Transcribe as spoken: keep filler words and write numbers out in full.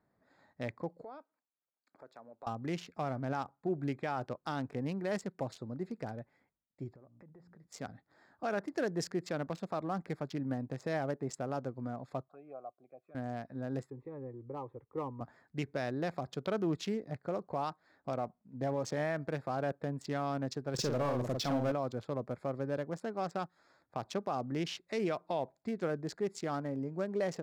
Ecco qua, facciamo publish, ora me l'ha pubblicato anche in inglese, posso modificare titolo e descrizione. Ora titolo e descrizione posso farlo anche facilmente se avete installato, come ho fatto io, l'applicazione, l'estensione del browser Chrome di pelle, faccio traduci, eccolo qua. Ora devo sempre fare attenzione eccetera eccetera, ora lo facciamo veloce solo per far vedere questa cosa. Faccio publish e io ho titolo e descrizione in lingua inglese,